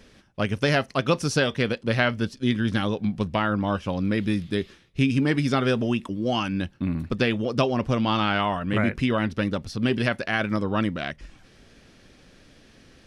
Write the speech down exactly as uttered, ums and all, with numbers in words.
Like if they have, like let's just say, okay, they have the, the injuries now with Byron Marshall, and maybe they he, he maybe he's not available week one, mm. but they w- don't want to put him on I R, and maybe right. P. Ryan's banged up, so maybe they have to add another running back.